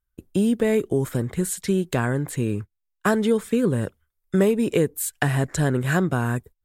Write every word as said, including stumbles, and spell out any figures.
eBay Authenticity Guarantee. And you'll feel it. Maybe it's a head-turning handbag,